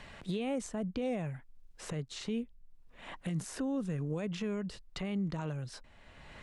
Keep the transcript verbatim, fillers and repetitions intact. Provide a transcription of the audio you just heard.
"Yes, I dare," said she, and so they wagered ten dollars.